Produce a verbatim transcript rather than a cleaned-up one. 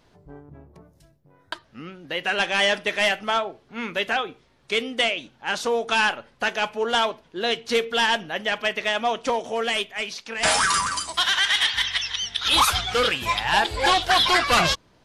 Hmm, day talagayam ti kayat mau. Hmm, day taoy. Kinday, asukar, tagapulaut, leche plan, anya pa ti kaya mau, chocolate ice cream. Istorya tupo-tupo.